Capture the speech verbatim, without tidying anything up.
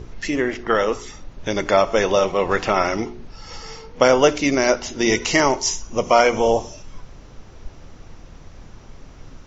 Peter's growth in agape love over time by looking at the accounts the Bible